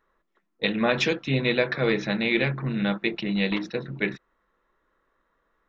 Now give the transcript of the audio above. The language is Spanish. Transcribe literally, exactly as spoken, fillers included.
El macho tiene la cabeza negra con una pequeña lista superciliar.